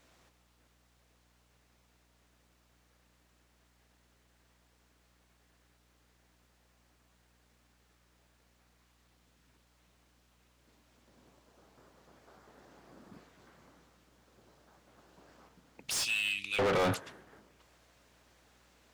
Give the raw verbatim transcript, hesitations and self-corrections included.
Sí, la verdad.